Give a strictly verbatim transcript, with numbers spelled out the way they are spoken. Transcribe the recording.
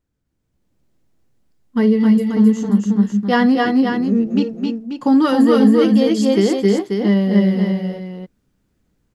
Hayır, henüz konuşmadım. Yani yani yani bir bir bir konu özelinde geçti. Eee